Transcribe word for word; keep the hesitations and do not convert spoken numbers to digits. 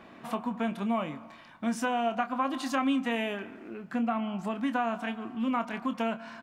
A făcut pentru noi. Însă, dacă vă aduceți aminte, când am vorbit luna trecută,